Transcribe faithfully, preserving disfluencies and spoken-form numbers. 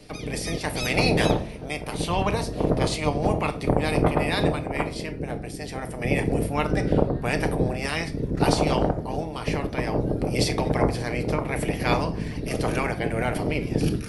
presencia femenina en estas obras, que ha sido muy particular en general. En Manuberi siempre la presencia de obra femenina es muy fuerte, pero en estas comunidades ha sido aún, aún mayor todavía aún. Y ese compromiso se ha visto reflejado en estos logros que han logrado las familias.